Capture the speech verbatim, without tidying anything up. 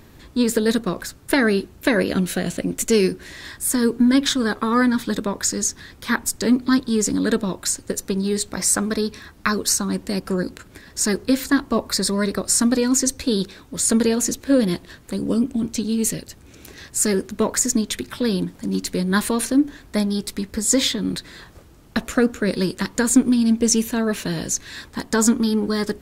use the litter box. Very, very unfair thing to do. So make sure there are enough litter boxes. Cats don't like using a litter box that's been used by somebody outside their group. So if that box has already got somebody else's pee or somebody else's poo in it, they won't want to use it. So the boxes need to be clean. There need to be enough of them. They need to be positioned appropriately. That doesn't mean in busy thoroughfares. That doesn't mean where the